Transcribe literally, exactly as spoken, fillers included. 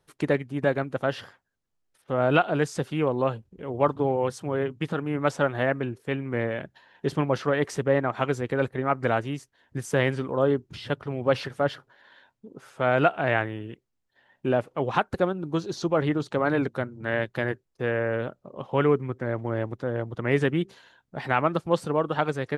كده جديده جامده فشخ. فلا لسه فيه والله. وبرضه اسمه ايه، بيتر ميمي مثلا هيعمل فيلم آه، اسمه المشروع اكس باين او حاجه زي كده لكريم عبد العزيز، لسه هينزل قريب بشكل مبشر فشخ. فلا يعني، لا. وحتى كمان جزء السوبر هيروز كمان اللي كان آه، كانت آه، هوليوود مت- م- مت- متميزه بيه. احنا عملنا في مصر برضه حاجه زي كده.